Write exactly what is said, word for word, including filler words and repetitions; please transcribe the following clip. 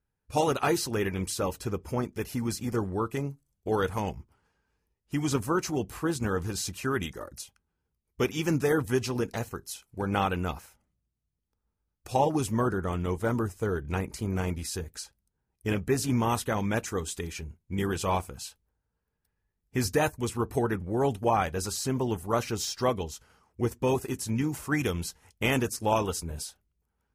Paul had isolated himself to the point that he was either working or at home. He was a virtual prisoner of his security guards. But even their vigilant efforts were not enough. Paul was murdered on November third, nineteen ninety-six, in a busy Moscow metro station near his office. His death was reported worldwide as a symbol of Russia's struggles with both its new freedoms and its lawlessness.